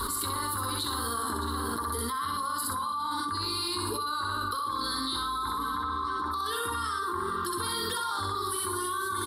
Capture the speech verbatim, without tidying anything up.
scared for each other. The night was warm, we were bold and young. All around the window, we were on